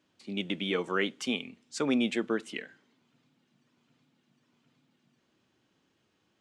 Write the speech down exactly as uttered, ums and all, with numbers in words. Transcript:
You need to be over eighteen, so we need your birth year.